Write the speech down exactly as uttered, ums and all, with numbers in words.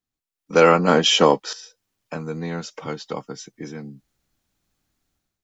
There are no shops and the nearest post office is in